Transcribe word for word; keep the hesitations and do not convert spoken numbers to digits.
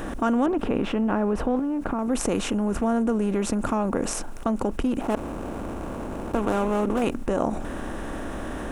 On one occasion, I was holding a conversation with one of the leaders in Congress, Uncle Pete, had the railroad rate bill.